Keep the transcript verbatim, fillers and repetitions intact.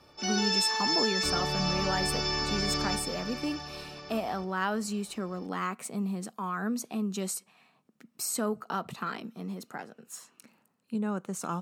when you just humble yourself and realize that Jesus Christ did everything, it allows you to relax in his arms and just soak up time in his presence. You know what this